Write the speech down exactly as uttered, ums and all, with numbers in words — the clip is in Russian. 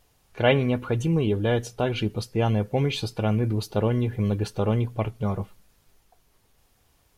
Крайне необходимой является также и постоянная помощь со стороны двусторонних и многосторонних партнеров.